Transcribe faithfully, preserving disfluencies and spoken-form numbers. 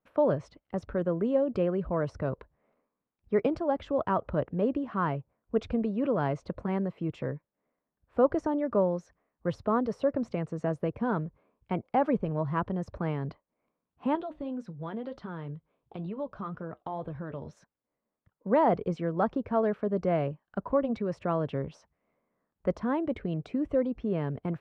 fullest as per the Leo daily horoscope. Your intellectual output may be high, which can be utilized to plan the future. Focus on your goals, respond to circumstances as they come, and everything will happen as planned. Handle things one at a time, and you will conquer all the hurdles. Red is your lucky color for the day, according to astrologers. The time between two thirty p m and